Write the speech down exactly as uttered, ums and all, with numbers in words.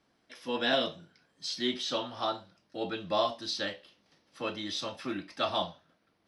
for verden, slik som han åpenbarte seg for de som fulgte ham.